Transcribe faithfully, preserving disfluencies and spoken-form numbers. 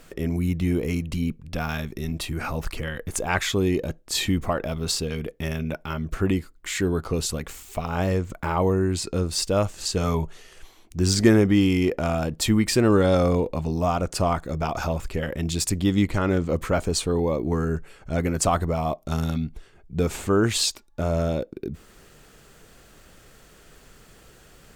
and we do a deep dive into healthcare. It's actually a two-part episode, and I'm pretty sure we're close to like five hours of stuff. So this is going to be uh, two weeks in a row of a lot of talk about healthcare. And just to give you kind of a preface for what we're uh, going to talk about, um, the first uh,